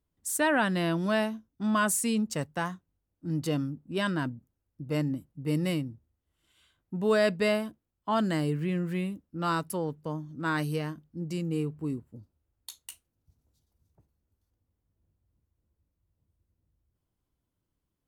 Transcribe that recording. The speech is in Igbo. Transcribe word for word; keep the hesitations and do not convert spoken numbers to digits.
Sarah na-enwe mmasị ncheta njem ya na Benin, bụ ebe ọ na-eri nri na-atọ ụtọ n'ahịa ndị na-ekwo ekwo.